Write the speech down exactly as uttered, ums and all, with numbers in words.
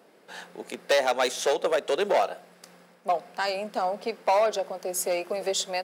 O que terra mais solta vai todo embora. Bom, tá aí então o que pode acontecer aí com o investimento